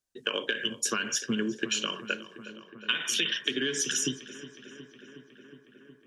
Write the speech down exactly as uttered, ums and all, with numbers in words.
Tage in zwanzig Minuten gestanden. Herzlich begrüße ich Sie.